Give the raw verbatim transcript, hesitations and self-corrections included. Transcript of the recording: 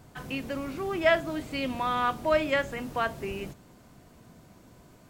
І дружу я з усіма, бо я симпатична.